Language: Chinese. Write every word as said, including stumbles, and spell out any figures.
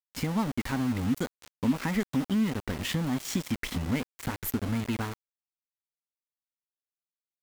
先忘记它的名字，我们还是从音乐的本身来细细品味萨克斯的魅力吧。